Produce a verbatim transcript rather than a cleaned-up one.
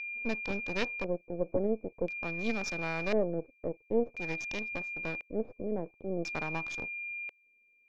mitmed tuntud ettevõtted ja poliitikud on viimasel ajal öelnud, et Eesti võiks kehtestada just nimelt kinnisvaramaksu.